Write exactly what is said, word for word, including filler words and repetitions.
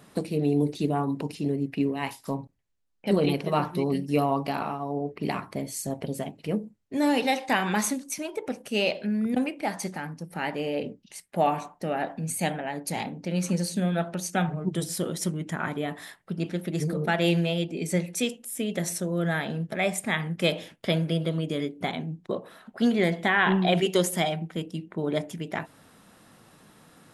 che mi motiva un pochino di più, ecco. Tu hai mai Capito, provato capito. yoga o Pilates, per esempio? No, in realtà, ma semplicemente perché mh, non mi piace tanto fare sport eh, insieme alla gente, nel senso sono una persona molto so- solitaria, quindi preferisco Mm. fare i miei esercizi da sola in palestra anche prendendomi del tempo. Quindi in realtà Mm. evito sempre tipo le attività